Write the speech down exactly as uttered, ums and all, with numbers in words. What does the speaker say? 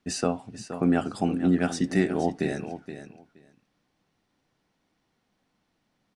Essor des premières grandes universités européennes.